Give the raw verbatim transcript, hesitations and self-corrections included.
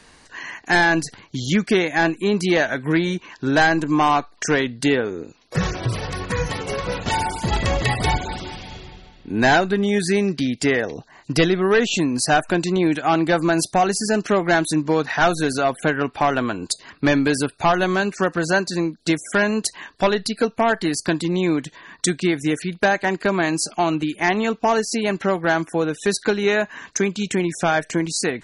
And U K and India agree landmark trade deal. Now the news in detail. Deliberations have continued on government's policies and programs in both houses of Federal Parliament. Members of Parliament representing different political parties continued to give their feedback and comments on the annual policy and program for the fiscal year twenty twenty-five twenty-six.